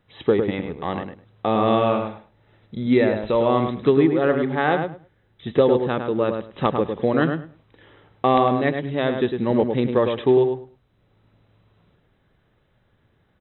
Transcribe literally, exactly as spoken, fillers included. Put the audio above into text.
spray paint on it. Uh, yeah, so um, delete whatever you have. Just double tap the left top left corner. Um, next we have just a normal paintbrush tool.